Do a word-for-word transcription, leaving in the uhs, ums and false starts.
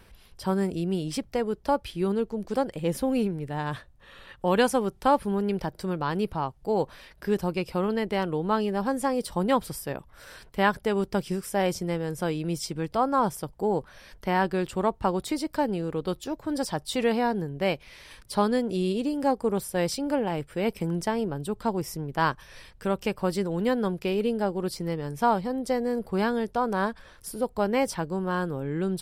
저는 이미 이십 대부터 비혼을 꿈꾸던 애송이입니다. 어려서부터 부모님 다툼을 많이 봐왔고 그 덕에 결혼에 대한 로망이나 환상이 전혀 없었어요. 대학 때부터 기숙사에 지내면서 이미 집을 떠나왔었고 대학을 졸업하고 취직한 이후로도 쭉 혼자 자취를 해왔는데 저는 이 일 인 가구로서의 싱글 라이프에 굉장히 만족하고 있습니다. 그렇게 거진 오 년 넘게 일 인 가구로 지내면서 현재는 고향을 떠나 수도권의 자그마한 원룸